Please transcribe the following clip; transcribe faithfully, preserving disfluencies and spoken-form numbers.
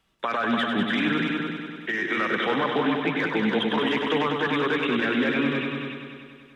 para discutir eh, la reforma política con dos proyectos anteriores que ya habían